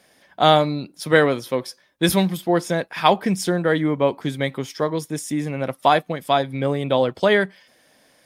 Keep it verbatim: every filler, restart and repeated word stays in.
Um, so bear with us, folks. This one from Sportsnet. How concerned are you about Kuzmenko's struggles this season and that a five point five million dollars player